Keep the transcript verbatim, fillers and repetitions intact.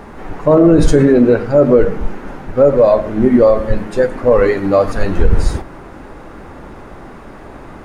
Coleman studied under Herbert Verbock in New York and Jeff Corey in Los Angeles.